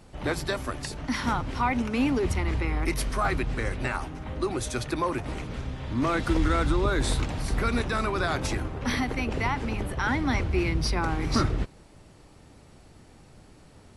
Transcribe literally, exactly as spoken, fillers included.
There's a difference. Uh, pardon me, Lieutenant Baird. It's Private Baird now. Loomis just demoted me. My congratulations. Couldn't have done it without you. I think that means I might be in charge. Huh.